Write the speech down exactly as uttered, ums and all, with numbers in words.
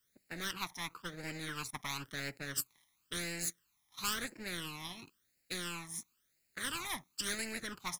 I might have to call the nearest bond therapist, is part of me is, I don't know, dealing with imposter